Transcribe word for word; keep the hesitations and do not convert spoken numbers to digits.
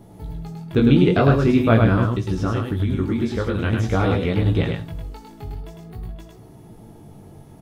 The Meade L X eighty-five mount is designed for you to rediscover the night sky again and again.